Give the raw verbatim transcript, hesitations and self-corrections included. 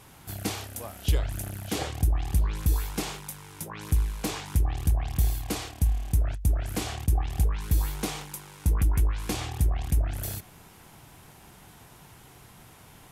Check, check.